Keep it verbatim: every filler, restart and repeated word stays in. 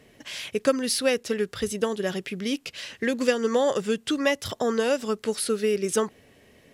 Et comme le souhaite le président de la République, le gouvernement veut tout mettre en œuvre pour sauver les emplois.